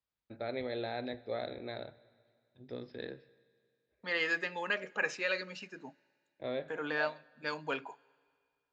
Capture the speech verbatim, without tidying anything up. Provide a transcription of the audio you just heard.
cantar, ni bailar, ni actuar, ni nada. Entonces, Mira, yo te tengo una que es parecida a la que me hiciste tú, a ver, pero le da un, le da un vuelco.